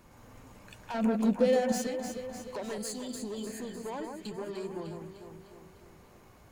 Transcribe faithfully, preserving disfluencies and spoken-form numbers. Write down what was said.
Al recuperarse, comenzó a jugar fútbol y voleibol.